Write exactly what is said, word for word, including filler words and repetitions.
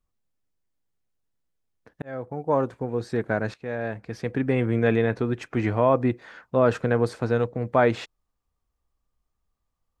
É, eu concordo com você, cara. Acho que é, que é sempre bem-vindo ali, né? Todo tipo de hobby. Lógico, né? Você fazendo com paixão.